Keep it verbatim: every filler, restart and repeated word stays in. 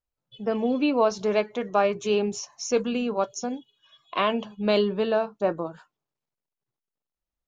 The movie was directed by James Sibley Watson and Melville Webber.